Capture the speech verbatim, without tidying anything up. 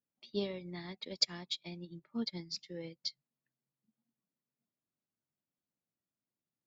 appear not to attach any importance to it.